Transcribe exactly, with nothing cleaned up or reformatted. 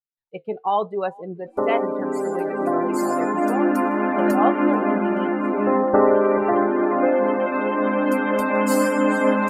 it can all do us in good stead in terms of the way that we relate to other people. But then ultimately, we need to